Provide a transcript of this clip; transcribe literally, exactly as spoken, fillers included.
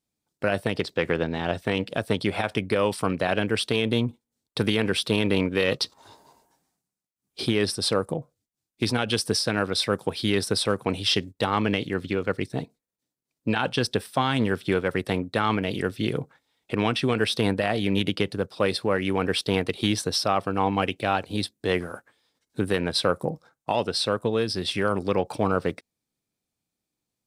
But I think it's bigger than that. I think I think you have to go from that understanding to the understanding that he is the circle. He's not just the center of a circle. He is the circle, and he should dominate your view of everything. Not just define your view of everything, dominate your view. And once you understand that, you need to get to the place where you understand that he's the sovereign almighty God, and he's bigger than the circle. All the circle is is your little corner of it.